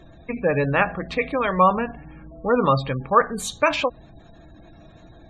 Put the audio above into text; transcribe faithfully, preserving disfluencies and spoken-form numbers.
that in that particular moment were the most important special